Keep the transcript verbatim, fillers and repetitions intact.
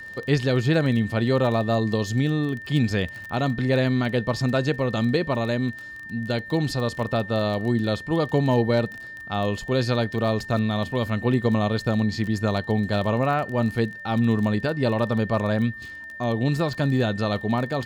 és lleugerament inferior a la del dos mil quinze. Ara ampliarem aquest percentatge, però també parlarem de com s'ha despertat avui l'Espluga, com ha obert els col·legis electorals tant a l'Espluga de Francolí com a la resta de municipis de la Conca de Barberà. Ho han fet amb normalitat i alhora també parlarem alguns dels candidats a la comarca,